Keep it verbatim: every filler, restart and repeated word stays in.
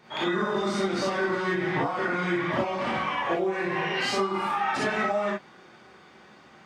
We grew up listening to psychobilly, rockabilly, punk, oi, surf, techno.